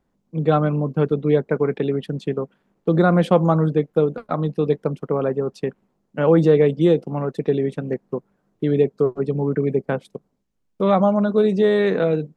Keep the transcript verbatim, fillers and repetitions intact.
গ্রামের মধ্যে হয়তো দুই একটা করে টেলিভিশন ছিল। তো গ্রামে সব মানুষ দেখতো, আমি তো দেখতাম ছোটবেলায় যে হচ্ছে আহ, ওই জায়গায় গিয়ে তোমার হচ্ছে টেলিভিশন দেখতো, টিভি দেখতো, ওই যে মুভি টুভি দেখে আসতো। তো আমার মনে করি যে